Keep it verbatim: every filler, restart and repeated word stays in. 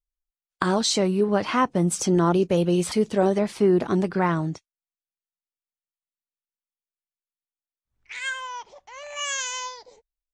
I'll show you what happens to naughty babies who throw their food on the ground.